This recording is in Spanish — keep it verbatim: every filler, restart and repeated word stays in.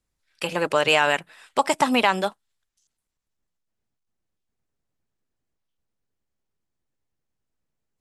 ¿Qué es lo que podría haber? ¿Vos qué estás mirando?